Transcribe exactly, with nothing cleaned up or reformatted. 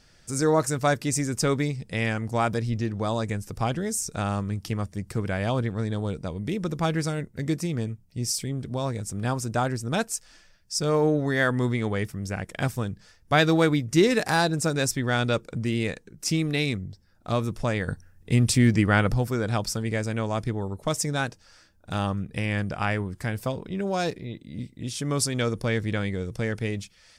So Zero walks in five K, sees a Toby, and I'm glad that he did well against the Padres. Um, he came off the COVID I L. I didn't really know what that would be, but the Padres aren't a good team, and he streamed well against them. Now it's the Dodgers and the Mets, so we are moving away from Zach Eflin. By the way, we did add inside the S P Roundup the team name of the player into the roundup. Hopefully that helps some of you guys. I know a lot of people were requesting that, um, and I kind of felt, you know what, you, you should mostly know the player. If you don't, you go to the player page.